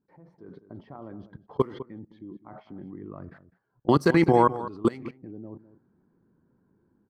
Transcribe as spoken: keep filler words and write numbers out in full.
tested and challenged to put it into action in real life. I won't say any more. There's a link in the notes.